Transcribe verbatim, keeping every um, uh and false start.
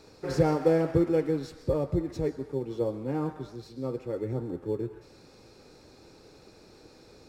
Out there, bootleggers, uh, put your tape recorders on now, because this is another track we haven't recorded.